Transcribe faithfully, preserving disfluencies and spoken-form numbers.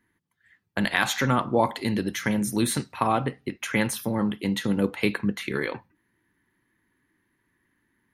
An astronaut walked into the translucent pod, it transformed into an opaque material.